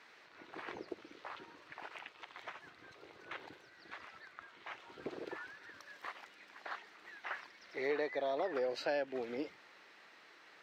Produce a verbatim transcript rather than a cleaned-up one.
ఏడు ఎకరాల వ్యవసాయ భూమి.